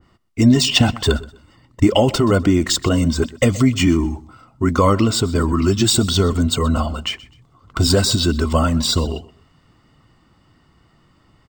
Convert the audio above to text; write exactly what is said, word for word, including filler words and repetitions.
In this chapter, the Alter Rebbe explains that every Jew, regardless of their religious observance or knowledge, possesses a divine soul.